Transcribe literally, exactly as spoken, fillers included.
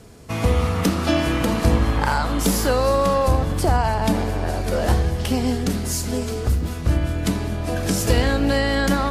I'm so tired, but I can't sleep. Standing